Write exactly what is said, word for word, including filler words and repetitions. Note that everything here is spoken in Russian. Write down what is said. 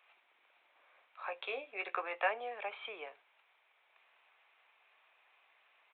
хоккей Великобритания Россия.